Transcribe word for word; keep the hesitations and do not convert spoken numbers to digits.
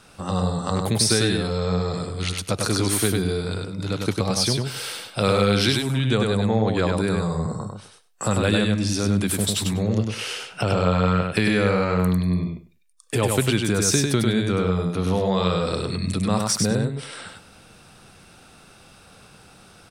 un, un conseil, euh, je n'étais pas très au fait de, de la préparation. Euh, j'ai voulu dernièrement regarder un, un Liam Neeson défonce tout le monde. Euh, et, euh, et en fait, j'étais assez étonné de, devant euh, The Marksman.